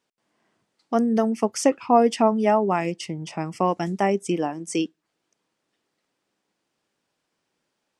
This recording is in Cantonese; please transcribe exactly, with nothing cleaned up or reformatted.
運動服飾開倉優惠，全場貨品低至兩折